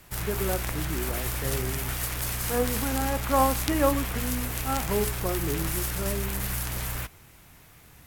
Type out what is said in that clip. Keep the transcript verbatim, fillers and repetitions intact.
Good luck to you, I say. And when I cross the ocean, I hope I'll meet you train.